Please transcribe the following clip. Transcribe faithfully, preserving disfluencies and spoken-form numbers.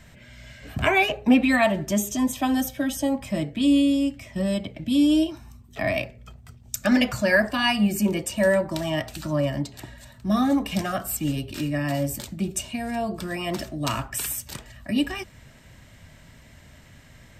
All right, maybe you're at a distance from this person. Could be, could be. All right, I'm gonna clarify using the tarot gland. gland. Mom cannot speak, you guys. The tarot grand lux. Are you guys?